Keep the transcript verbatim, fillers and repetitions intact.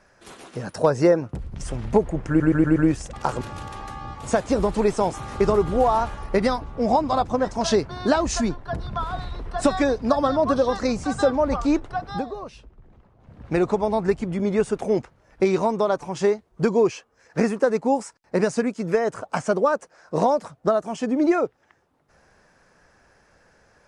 Et la troisième, ils sont beaucoup plus, plus, plus, plus armés. Ça tire dans tous les sens. Et dans le brouhaha, eh bien, on rentre dans la première tranchée, là où je suis. Sauf que, normalement, on devait rentrer ici seulement l'équipe de gauche. Mais le commandant de l'équipe du milieu se trompe et il rentre dans la tranchée de gauche. Résultat des courses, eh bien, celui qui devait être à sa droite rentre dans la tranchée du milieu.